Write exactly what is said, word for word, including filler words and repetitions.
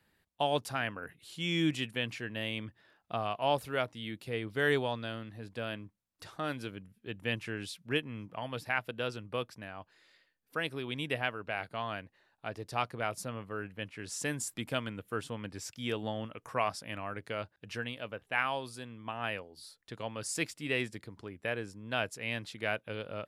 all-timer, huge adventure name uh, all throughout the U K, very well known, has done tons of ad- adventures, written almost half a dozen books now. Frankly, we need to have her back on uh, to talk about some of her adventures since becoming the first woman to ski alone across Antarctica. A journey of a thousand miles. Took almost sixty days to complete. That is nuts. And she got a,